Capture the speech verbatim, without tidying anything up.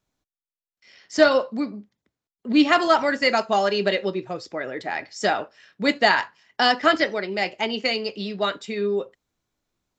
So we, we have a lot more to say about quality, but it will be post-spoiler tag. So with that, uh, content warning, Meg, anything you want to